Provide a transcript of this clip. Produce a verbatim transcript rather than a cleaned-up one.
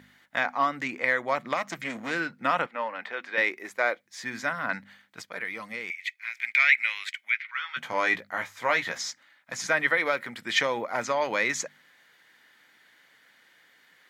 uh, on the air. What lots of you will not have known until today is that Suzanne, despite her young age, has been diagnosed with rheumatoid arthritis. Uh, Suzanne, you're very welcome to the show as always.